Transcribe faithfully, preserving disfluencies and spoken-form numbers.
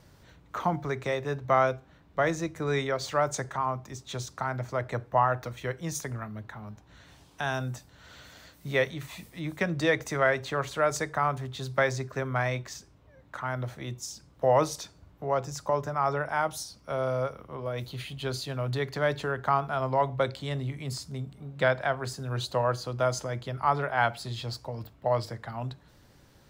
complicated, but basically your Threads account is just kind of like a part of your Instagram account. And yeah, if you can deactivate your Threads account, which is basically makes kind of it's paused, what it's called in other apps. Uh, like if you just, you know, deactivate your account and log back in, you instantly get everything restored. So that's like in other apps, it's just called paused account.